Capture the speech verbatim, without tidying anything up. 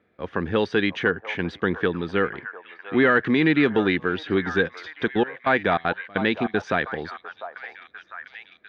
from Hill City Church in Springfield, Missouri. We are a community of believers who exist to glorify God by making disciples.